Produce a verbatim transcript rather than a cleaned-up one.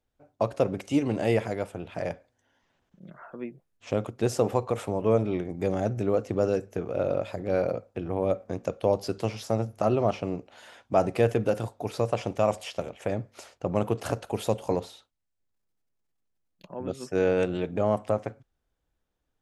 اكتر بكتير من اي حاجة في الحياة. حبيبي. عشان أنا كنت لسه بفكر في موضوع إن الجامعات دلوقتي بدأت تبقى حاجة اللي هو انت بتقعد ستاشر سنة تتعلم عشان بعد كده تبدأ تاخد كورسات عشان تعرف تشتغل، فاهم؟ طب ما انا كنت خدت كورسات وخلاص. اه بس بالظبط. آه، الجامعة بتاعتك